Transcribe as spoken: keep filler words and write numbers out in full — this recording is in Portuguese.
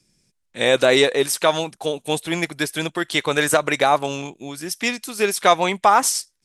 É, daí eles ficavam con- construindo e destruindo porque quando eles abrigavam os espíritos, eles ficavam em paz.